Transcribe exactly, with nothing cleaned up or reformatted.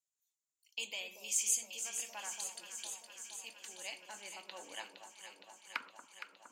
Ed egli si sentiva preparato a tutto, eppure aveva paura.